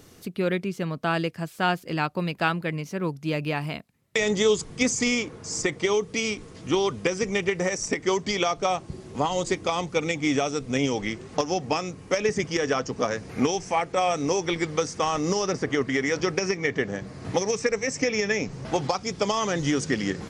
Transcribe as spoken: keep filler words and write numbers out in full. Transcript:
Security से मुतालिक हसास इलाकों में काम करने से रोक दिया गया है। एनजीओ किसी सिक्योरिटी जो डेजिग्नेटेड है सिक्योरिटी इलाका वहाँ उसे काम करने की इजाजत नहीं होगी और वो बंद पहले से किया जा चुका है। नो फाटा, no Gilgit Baltistan, no other security areas जो डेजिग्नेटेड हैं, मगर वो सिर्फ इसके लिए नहीं, वो बाकी तमाम एनजीओ के लिए।